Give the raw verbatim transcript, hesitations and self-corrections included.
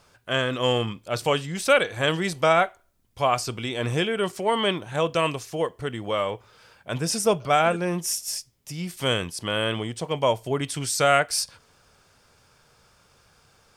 And um, as far as you said it, Henry's back, possibly. And Hilliard and Foreman held down the fort pretty well. And this is a balanced defense, man. When you're talking about forty-two sacks,